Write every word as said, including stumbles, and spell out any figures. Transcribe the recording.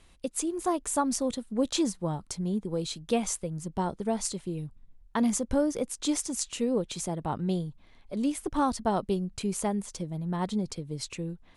It seems like some sort of witch's work to me, the way she guessed things about the rest of you. And I suppose it's just as true what she said about me. At least the part about being too sensitive and imaginative is true.